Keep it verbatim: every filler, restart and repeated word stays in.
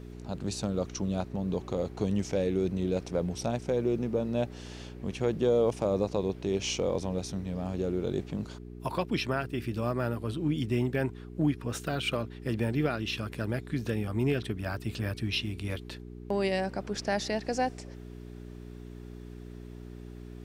hát viszonylag csúnyát mondok, könnyű fejlődni, illetve muszáj fejlődni benne, úgyhogy a feladat adott, és azon leszünk nyilván, hogy előre lépjünk. A Kapus Mátéfi Dalmának az új idényben új posztárssal, egyben riválissal kell megküzdeni a minél több játék lehetőségért. Új kapustárs érkezett,